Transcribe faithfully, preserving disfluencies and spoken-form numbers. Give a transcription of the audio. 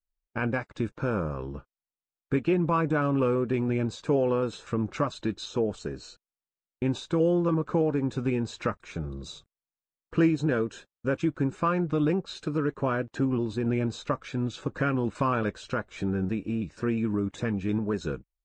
and ActivePerl. Begin by downloading the installers from trusted sources. Install them according to the instructions. Please note that you can find the links to the required tools in the instructions for kernel file extraction in the E three Root Engine Wizard.